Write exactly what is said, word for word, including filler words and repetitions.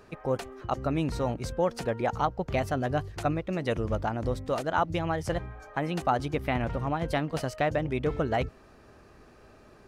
Course upcoming song sports गड्डिया आपको कैसा लगा कमेंट में ज़रूर बताना दोस्तों। अगर आप भी हमारे साथ हनी सिंह पाजी के फ़ैन हो तो हमारे चैनल को सब्सक्राइब एंड वीडियो को लाइक